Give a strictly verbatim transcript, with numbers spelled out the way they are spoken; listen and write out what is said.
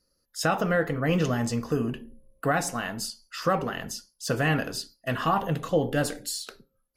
South American rangelands include grasslands, shrublands, savannas, and hot and cold deserts.